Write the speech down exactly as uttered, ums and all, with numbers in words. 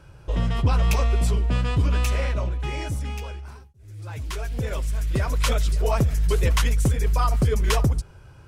About a month or two, put a tad on it, then see what it like nothing else. Yeah, I'm a country boy, but that big city bottom fill me up with